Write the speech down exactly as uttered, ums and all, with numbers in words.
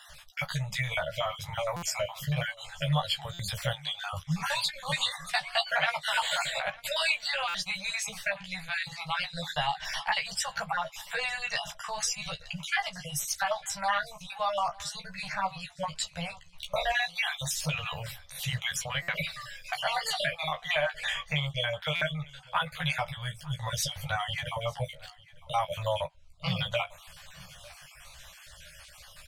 I couldn't do that if I was my old self. You know, I'm much more user-friendly now. Boy George, the user-friendly version, I love that. Uh, you talk about food, of course, you look incredibly svelte now. You are presumably how you want to be. Well, uh, yeah, just a little few bits like that. Yeah, here we go. But um, I'm pretty happy with, with myself now. You know, I've worked out a lot. You know, that.